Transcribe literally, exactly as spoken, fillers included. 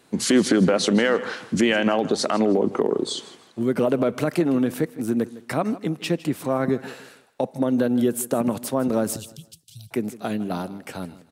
Viel, viel besser, mehr wie ein altes Analog-Chorus. Wo wir gerade bei Plugin und Effekten sind, da kam im Chat die Frage, ob man dann jetzt da noch zweiunddreißig Plugins einladen kann.